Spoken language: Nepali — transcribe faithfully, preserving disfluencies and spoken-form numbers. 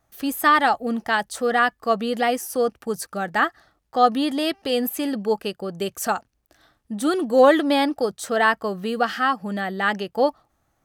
फिसा र उनका छोरा कबिरलाई सोधपुछ गर्दा कबिरले पेन्सिल बोकेको देख्छ, जुन गोल्डम्यानको छोराको विवाह हुन लागेको